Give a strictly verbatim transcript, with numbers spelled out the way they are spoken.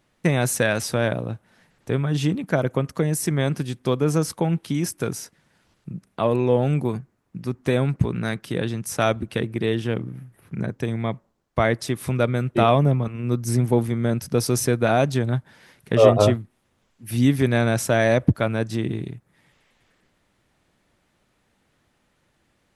tem acesso a ela. Então imagine, cara, quanto conhecimento de todas as conquistas ao longo do tempo, né, que a gente sabe que a igreja, né, tem uma parte fundamental, Sim. né, mano, no desenvolvimento da sociedade, né, que a gente Aham. vive, né, nessa época, né, de